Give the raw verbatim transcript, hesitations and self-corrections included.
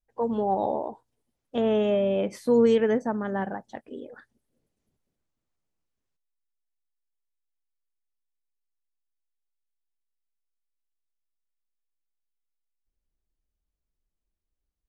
como eh, subir de esa mala racha que lleva.